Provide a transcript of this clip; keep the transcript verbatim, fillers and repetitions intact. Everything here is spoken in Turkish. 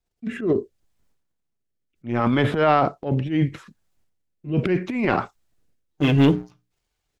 Şu, yani mesela objeyi loop ettin ya, Hı hı.